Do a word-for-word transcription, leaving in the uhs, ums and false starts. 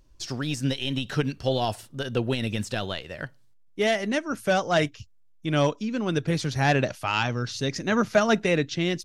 reason that Indy couldn't pull off the, the win against L A there. Yeah, it never felt like, you know, even when the Pacers had it at five or six, it never felt like they had a chance